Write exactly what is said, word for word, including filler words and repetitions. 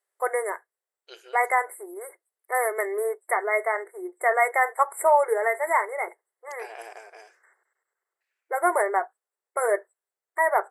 คนหนึ่งอะรายการผีเออมันมีจัดรายการผีจัดรายการทอล์กโชว์หรืออะไรสักอย่างนี่แหละอืมแล้วก็เหมือนแบบเปิดให้แบบ